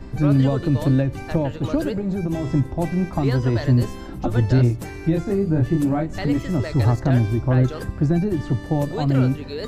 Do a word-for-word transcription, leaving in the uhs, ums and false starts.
Welcome to Let's Talk, the show that brings you the most important conversations of the day. Yesterday, the Human Rights Commission of Suhakam, as we call it, presented its report on a